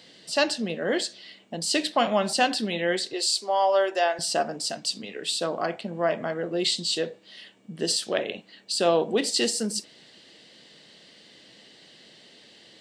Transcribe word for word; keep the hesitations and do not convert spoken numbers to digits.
centimeters, and six point one centimeters is smaller than seven centimeters. So I can write my relationship this way. So which distance